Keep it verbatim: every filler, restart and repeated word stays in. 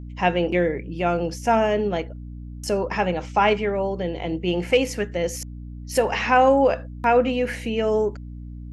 having your young son, like, so having a five-year-old and, and being faced with this. So how how do you feel